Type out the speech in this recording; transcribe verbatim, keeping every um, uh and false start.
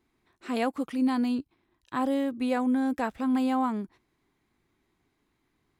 हायाव खोख्लैनानै आरो बेयावनो गाफ्लांनायाव आं